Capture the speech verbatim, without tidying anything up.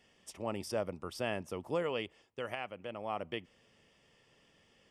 It's twenty-seven percent. So clearly there haven't been a lot of big